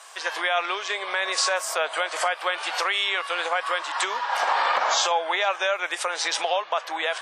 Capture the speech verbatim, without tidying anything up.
Is that we are losing many sets, uh, twenty-five twenty-three or twenty-five twenty-two, so we are there, the difference is small, but we have